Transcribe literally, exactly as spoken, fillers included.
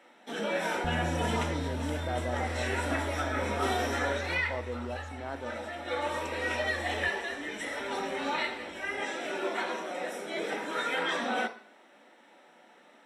قابلیت ندارن.